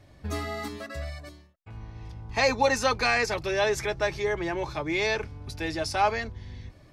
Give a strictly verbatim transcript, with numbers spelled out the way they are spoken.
Hey, what is up guys? Autoridad Discreta here, me llamo Javier, ustedes ya saben.